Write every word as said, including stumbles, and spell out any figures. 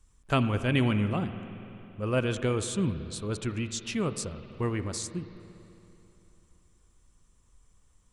Come with anyone you like, but let us go soon so as to reach Chiyoza, where we must sleep.